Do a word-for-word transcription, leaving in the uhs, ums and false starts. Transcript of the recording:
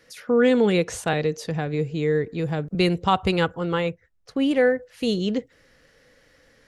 Extremely excited to have you here. You have been popping up on my Twitter feed